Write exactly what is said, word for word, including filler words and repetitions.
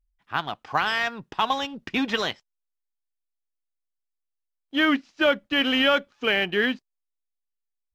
I'm a prime pummeling pugilist. You suck diddly-uck, Flanders.